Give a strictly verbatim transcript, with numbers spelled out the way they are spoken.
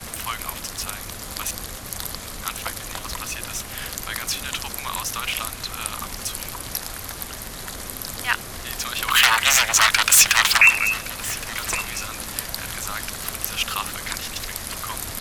Folgen aufzuzeigen, was Anfang des Jahres passiert ist, weil ganz viele Truppen aus Deutschland äh, abgezogen wurden. Ja. Wie zum Beispiel auch Herr Wiese gesagt hat, das Zitat von Kuhn gesagt hat, das sieht mir ganz amüsant. Er hat gesagt, von dieser Strafe kann ich nicht mehr bekommen.